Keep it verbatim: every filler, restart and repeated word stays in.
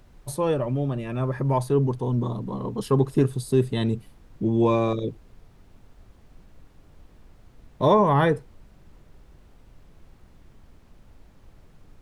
عصاير عموما يعني انا بحب عصير البرتقال، ب- ب- بشربه كتير في الصيف يعني. و اه عادي.